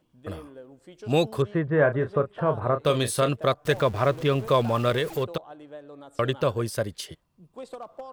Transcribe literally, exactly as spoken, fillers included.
ମୁଁ ଖୁସି ଯେ ଆଜି ସ୍ୱଚ୍ଛ ଭାରତ ମିଶନ ପ୍ରତ୍ୟେକ ଭାରତୀୟଙ୍କ ମନରେ ଓତପ୍ରୋତ ଜଡ଼ିତ ହୋଇସାରିଛି।